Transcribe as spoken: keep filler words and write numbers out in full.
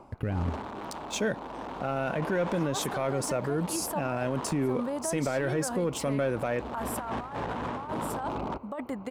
background. Sure. Uh, I grew up in the Chicago suburbs. Uh, I went to Saint Viator High School, which is run by the Vi-